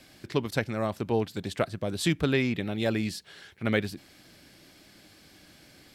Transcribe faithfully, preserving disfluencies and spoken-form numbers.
The club have taken their eye off the ball, they're distracted by the Super League, and Agnelli's trying to make us